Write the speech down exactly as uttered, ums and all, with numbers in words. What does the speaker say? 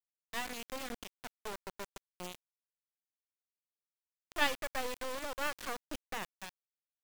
อันนี้ก็ยังเห็นกับตัวตัวเองใครจะไปรู้เลยว่าเขาคิดแบบนั้น